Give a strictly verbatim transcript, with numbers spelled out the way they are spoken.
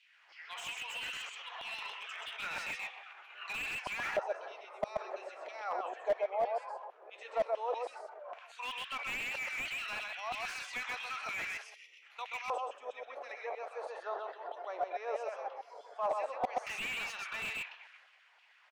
Non so se nessuno parlava di classico. Aqui de fábricas de carros, de caminhões e de tratores, fruto também há cinquenta anos atrás. Então, nós tínhamos muita alegria festejando junto com a empresa, fazendo parcerias também.